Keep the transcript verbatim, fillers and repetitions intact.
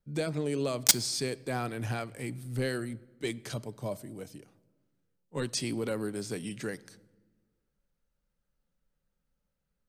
definitely love to sit down and have a very big cup of coffee with you, or tea, whatever it is that you drink.